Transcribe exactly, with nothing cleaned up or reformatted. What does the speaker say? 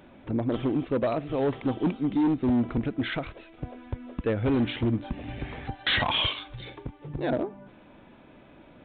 Dann machen wir von unserer Basis aus nach unten gehen, so einen kompletten Schacht. Der Höllenschlund. Schacht. Ja.